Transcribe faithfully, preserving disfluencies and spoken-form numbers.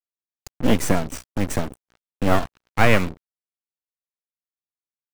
Makes sense. Makes sense. You know, I am